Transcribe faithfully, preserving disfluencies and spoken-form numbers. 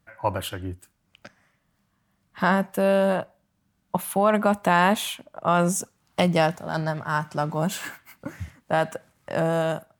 ha besegít? Hát a forgatás az egyáltalán nem átlagos. Tehát